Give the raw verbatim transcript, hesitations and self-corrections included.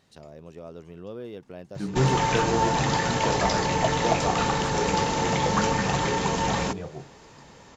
O sea, hemos llegado al dos mil nueve y el planeta...